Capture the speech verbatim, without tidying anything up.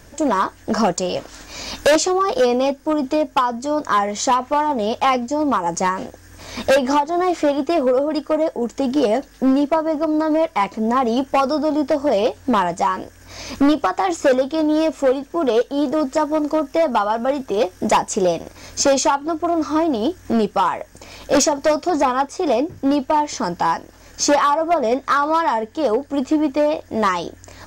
ঘটনা ঘটে। এ সময় এ নেতপুরিতে পাঁচজন আর সাপাড়ানে একজন মারা যান। এই ঘটনায় ফেরিতে হুড়োহুড়ি করে উঠতে গিয়ে নিপা বেগম নামের এক নারী পদদলিত হয়ে মারা যান। নিপা তার ছেলেকে নিয়ে ফরিদপুরে ঈদ উদযাপন করতে বাবার বাড়িতে যাচ্ছিলেন। সেই স্বপ্ন পূরণ হয়নি নিপার। এসব তথ্য জানাচ্ছিলেন নিপার সন্তান। সে আরো বলেন, আমার আর কেউ পৃথিবীতে নাই।